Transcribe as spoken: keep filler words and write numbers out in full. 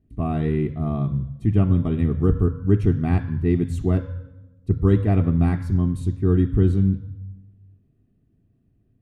by um, two gentlemen by the name of Richard Matt and David Sweat to break out of a maximum security prison